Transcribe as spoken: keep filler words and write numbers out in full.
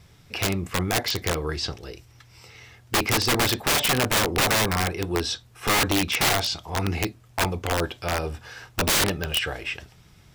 came from Mexico recently, because there was a question about whether or not it was four D chess on the on the part of the Biden administration.